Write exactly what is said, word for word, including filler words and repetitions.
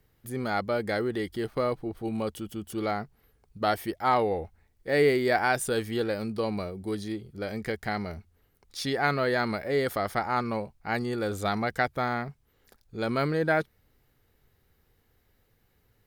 dime abe ga wuiɖekɛ ƒe ƒoƒome tututu la, bafi awɔ eye ya ase vi le ŋdɔ me godzi le ŋkekea me. Tsi anɔ yame eye fafa anɔ anyi le zã me katã. Le memlɛɖa